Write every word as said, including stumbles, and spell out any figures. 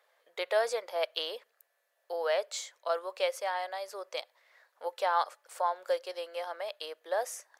detergent है ए O H और वो कैसे आयोनाइज होते हैं, वो क्या फॉर्म करके देंगे हमें, ए प्लस